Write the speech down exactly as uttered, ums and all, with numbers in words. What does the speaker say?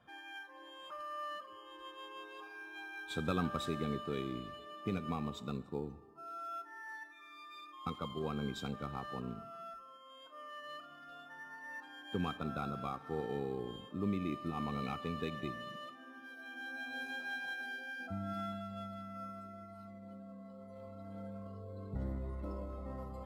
Sa dalampasigang ito ay pinagmamasdan ko ang kabuuan ng isang kahapon. Tumatanda na ba ako o lumiliit lamang ang ating daigdig?